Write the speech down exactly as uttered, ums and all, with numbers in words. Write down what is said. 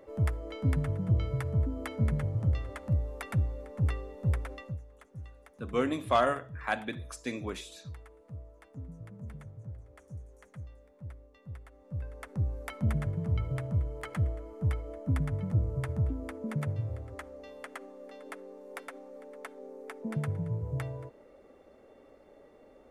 The burning fire had been extinguished.